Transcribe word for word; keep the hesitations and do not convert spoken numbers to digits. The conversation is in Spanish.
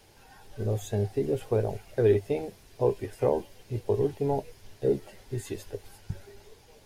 Los sencillos fueron "Everything", "All Is Through" y por último "Eight Easy Steps".